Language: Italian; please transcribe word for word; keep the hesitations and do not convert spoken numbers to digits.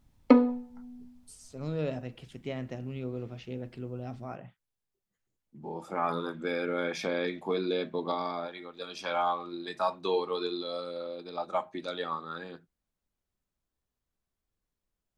Secondo me era perché effettivamente era l'unico che lo faceva e che lo voleva fare. Boh, fra, non è vero, eh. Cioè, in quell'epoca, ricordiamo, c'era l'età d'oro del- della trap italiana, eh.